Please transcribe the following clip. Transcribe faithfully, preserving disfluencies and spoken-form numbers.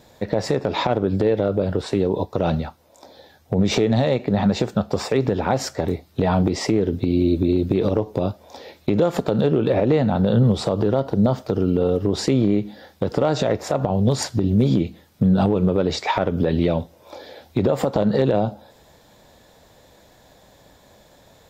انعكاسات الحرب الدايرة بين روسيا وأوكرانيا. ومشان هيك نحن شفنا التصعيد العسكري اللي عم بيصير بأوروبا، إضافة له الإعلان عن أنه صادرات النفط الروسية تراجعت سبعة فاصلة خمسة بالمئة من أول ما بلشت الحرب لليوم، إضافة إلى